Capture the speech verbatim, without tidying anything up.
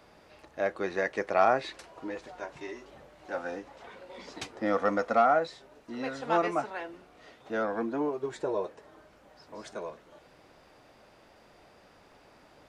É a coisa é aqui atrás, como este que está aqui, já veio. Sim. Tem o ramo atrás e como é que chamava esse ramo? É o ramo do, do estalote. O estalote.